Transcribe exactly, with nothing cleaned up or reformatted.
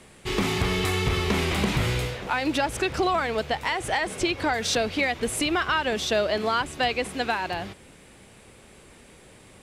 I'm Jessica Kaloran with the S S T Cars Show here at the SEMA Auto Show in Las Vegas, Nevada.